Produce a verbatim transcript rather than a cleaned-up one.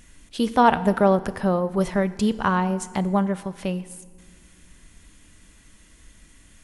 He thought of the girl at the cove with her deep eyes and wonderful face.